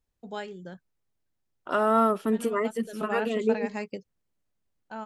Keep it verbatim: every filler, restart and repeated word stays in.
موبايل ده. اه، فانتي انا ما عايزة بعرفش ما تتفرجي بعرفش اتفرج عليه. على حاجه كده. اه.